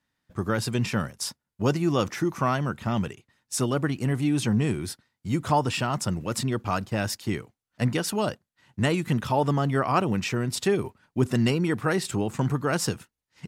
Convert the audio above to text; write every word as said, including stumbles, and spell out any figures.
Progressive Insurance. Whether you love true crime or comedy, celebrity interviews or news, you call the shots on what's in your podcast queue. And guess what? Now you can call them on your auto insurance too with the Name Your Price tool from Progressive.